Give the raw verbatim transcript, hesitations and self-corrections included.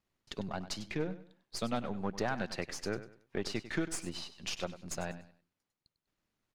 nicht um antike, sondern um moderne Texte, welche kürzlich entstanden seien.